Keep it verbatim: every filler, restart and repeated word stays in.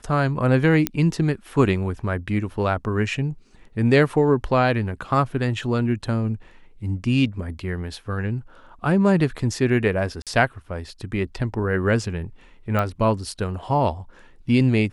time on a very intimate footing with my beautiful apparition, and therefore replied in a confidential undertone, "Indeed, my dear Miss Vernon, I might have considered it as a sacrifice to be a temporary resident in Osbaldistone Hall, the inmates